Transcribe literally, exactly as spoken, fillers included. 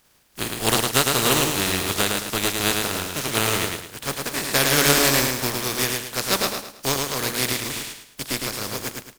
Burada sanırım özel spagettileri şu görünür gibi. Tabii tabii Sergio Leone'nin kurduğu bir kasaba, o sonra geri iki kasaba